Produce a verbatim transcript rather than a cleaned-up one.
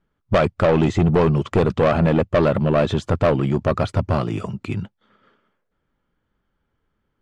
vaikka olisin voinut kertoa hänelle palermolaisesta taulujupakasta paljonkin.